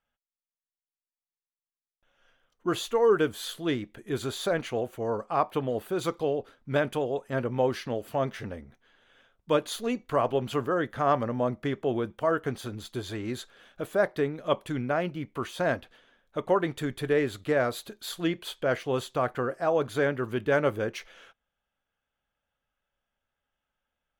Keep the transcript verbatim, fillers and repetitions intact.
Restorative sleep is essential for optimal physical, mental, and emotional functioning. But sleep problems are very common among people with Parkinson's disease, affecting up to ninety percent, according to today's guest, sleep specialist Doctor Alexander Videnovich,